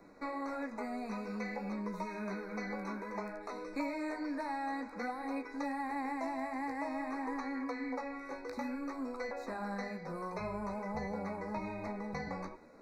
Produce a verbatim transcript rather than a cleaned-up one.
more danger in that bright land to which I go.